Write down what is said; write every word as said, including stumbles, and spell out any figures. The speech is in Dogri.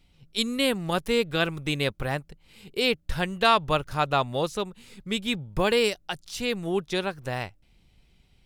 इन्ने मते गर्म दिनें परैंत्त एह् ठंडा बरखा दा मौसम मिगी बड़े अच्छे मूड च रखदा ऐ।